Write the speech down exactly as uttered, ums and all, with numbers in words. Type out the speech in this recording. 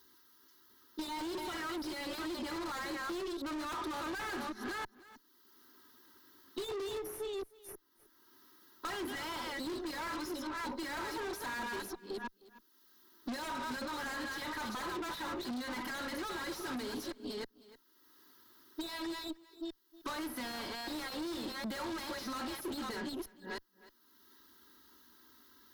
E aí foi onde ele deu um like no meu atual namorado. E nisso. Pois é, e o pior, vocês, o pior você não sabe. Meu, meu namorado tinha acabado de baixar o Tinder naquela mesma noite também. E aí, pois é, e aí deu um match logo em seguida.